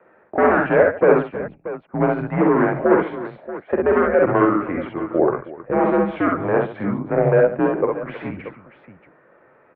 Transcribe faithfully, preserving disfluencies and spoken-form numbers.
Quarter Jack Feston, who was a dealer in horses, had never had a murder case before, and was uncertain as to the method of procedure.